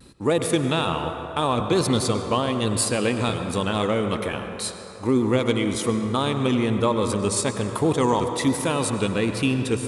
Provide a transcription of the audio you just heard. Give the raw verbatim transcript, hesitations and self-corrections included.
Redfin Now, our business of buying and selling homes on our own account, grew revenues from nine million dollars in the second quarter of two thousand eighteen to